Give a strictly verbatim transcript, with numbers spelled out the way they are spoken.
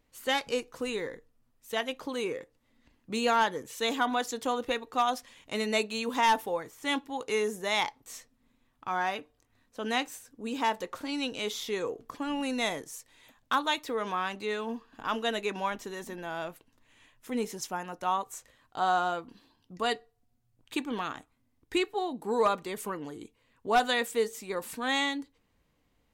Set it clear. Set it clear. Be honest. Say how much the toilet paper costs, and then they give you half for it. Simple as that. All right? So next, we have the cleaning issue. Cleanliness. I'd like to remind you, I'm going to get more into this in uh, Fernice's final thoughts. Uh, but keep in mind, people grew up differently. Whether if it's your friend,